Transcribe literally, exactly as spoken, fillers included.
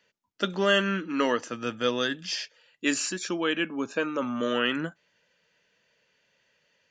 The glen north of the village is situated within the Moyne